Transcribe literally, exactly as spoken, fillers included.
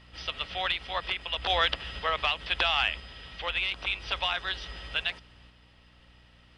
Of the forty-four people aboard were about to die. For the eighteen survivors, the next